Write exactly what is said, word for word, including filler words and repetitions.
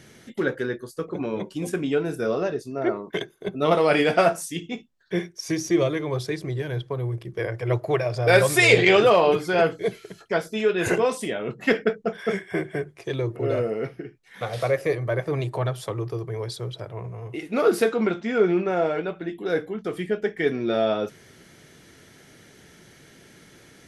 película que le costó como quince millones de dólares, una, una barbaridad así. Sí, sí, vale como seis millones, pone Wikipedia. Qué locura, o sea, ¿En ¿dónde? serio? No, o sea, Castillo de Escocia. Qué locura. Uh, Nah, me parece, me parece un icono absoluto de mi hueso, o sea, no, no. y no, se ha convertido en una, una película de culto. Fíjate que en las